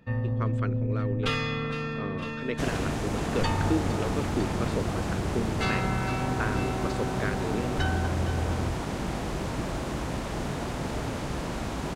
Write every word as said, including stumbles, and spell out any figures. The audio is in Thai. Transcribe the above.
มีความฝันของเราเนี่ยในขณะหลังมันเกิดขึ้นแล้วก็ถูกผสมผสานปรุงแต่งตามประสบการณ์ในเรื่อง